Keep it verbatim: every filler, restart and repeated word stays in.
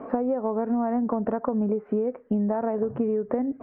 Zaie gobernuaren kontrako miliziek indarra eduki duten